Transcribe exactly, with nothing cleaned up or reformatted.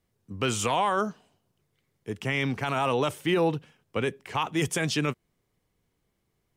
bizarre. It came kind of out of left field, but it caught the attention of